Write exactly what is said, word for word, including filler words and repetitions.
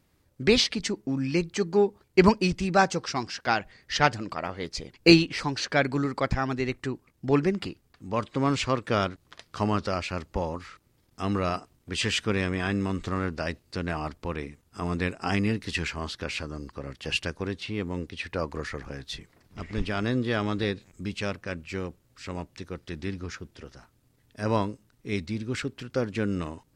বেশ কিছু উল্লেখযোগ্য এবং ইতিবাচক সংস্কার সাধন করা হয়েছে। এই সংস্কারগুলোর কথা আমাদের একটু বলবেন কি? বর্তমান সরকার ক্ষমতা আসার পর আমরা, বিশেষ করে আমি আইন মন্ত্রণালয়ের দায়িত্ব নেওয়ার পরে আমাদের আইনের কিছু সংস্কার সাধন করার চেষ্টা করেছি এবং কিছুটা অগ্রসর হয়েছি। আপনি জানেন যে আমাদের বিচার কার্য সমাপ্তি করতে দীর্ঘসূত্রতা, এবং এই দীর্ঘসূত্রতার জন্য